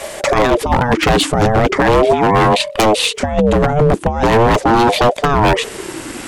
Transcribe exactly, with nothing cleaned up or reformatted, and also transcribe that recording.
Transform just for the recorded heroes and strike the road before them with leaves and flowers.